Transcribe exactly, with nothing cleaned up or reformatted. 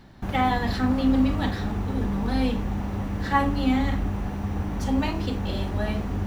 แต่ครั้งนี้มันไม่เหมือนครั้งอื่นนะเว้ยครั้งเนี้ยฉันแม่งผิดเองเว้ย